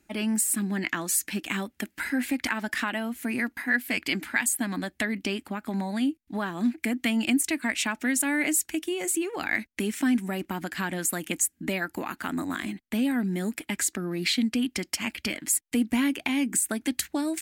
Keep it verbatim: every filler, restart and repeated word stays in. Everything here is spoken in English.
letting someone else pick out the perfect avocado for your perfect impress them on the third date guacamole? Well, good thing Instacart shoppers are as picky as you are. They find ripe avocados like it's their guac on the line. They are milk expiration date detectives. They bag eggs like the twelve